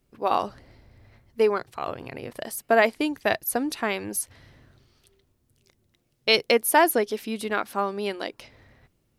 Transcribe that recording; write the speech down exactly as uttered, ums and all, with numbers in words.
well, they weren't following any of this. But I think that sometimes it, it says, like, if you do not follow me, and, like,